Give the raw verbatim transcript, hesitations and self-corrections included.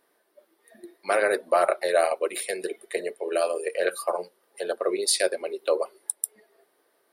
Margaret Barr era aborigen del pequeño poblado de Elkhorn en la provincia de Manitoba.